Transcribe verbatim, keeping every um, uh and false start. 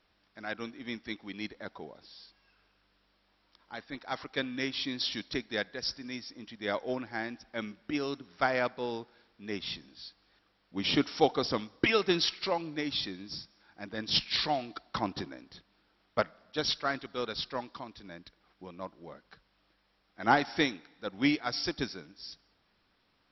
And I don't even think we need ECOWAS. I think African nations should take their destinies into their own hands and build viable nations. We should focus on building strong nations and then strong continent. But just trying to build a strong continent will not work. And I think that we as citizens